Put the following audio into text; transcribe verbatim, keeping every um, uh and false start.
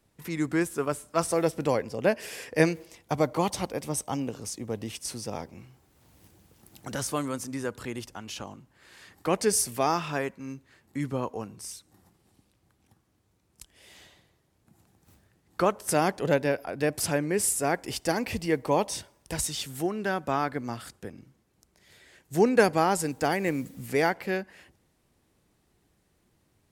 wie du bist, was, was soll das bedeuten? So, ne? ähm, aber Gott hat etwas anderes über dich zu sagen. Und das wollen wir uns in dieser Predigt anschauen. Gottes Wahrheiten über uns. Gott sagt, oder der, der Psalmist sagt, ich danke dir, Gott, dass ich wunderbar gemacht bin. Wunderbar sind deine Werke,